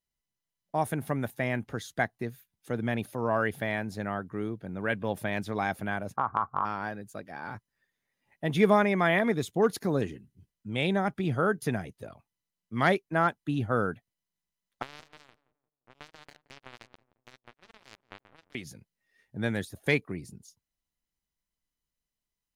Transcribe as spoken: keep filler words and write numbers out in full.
often from the fan perspective, for the many Ferrari fans in our group, and the Red Bull fans are laughing at us. Ha, ha, ha, and it's like, ah. And Giovanni in Miami, the sports collision may not be heard tonight, though. Might not be heard. Reason. And then there's the fake reasons.